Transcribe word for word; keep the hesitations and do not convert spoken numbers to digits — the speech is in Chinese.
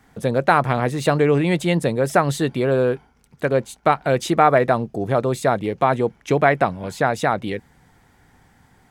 整个大盘还是相对弱势，因为今天整个上市跌了这个八呃七八百档股票都下跌，八九九百档哦下下跌。